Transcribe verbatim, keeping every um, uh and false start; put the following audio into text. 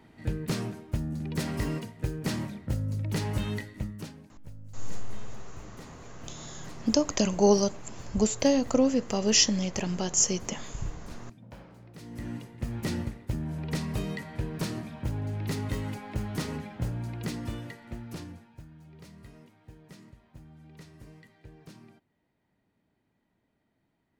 доктор голод, густая кровь и повышенные тромбоциты.